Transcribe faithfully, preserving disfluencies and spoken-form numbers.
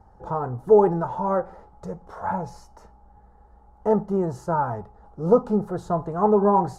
upon void in the heart, depressed, empty inside, looking for something on the wrong